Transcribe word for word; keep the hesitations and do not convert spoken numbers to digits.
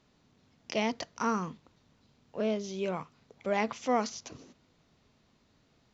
Get on with your breakfast.